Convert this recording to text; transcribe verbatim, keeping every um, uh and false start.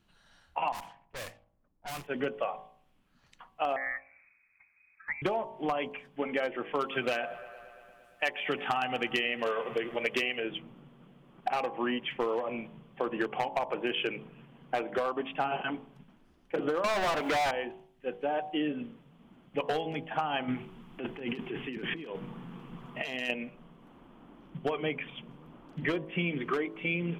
Ah, okay. On to good thoughts. Uh, don't like when guys refer to that extra time of the game or the, when the game is out of reach for for your opposition as garbage time, because there are a lot of guys that that is the only time that they get to see the field. And what makes good teams great teams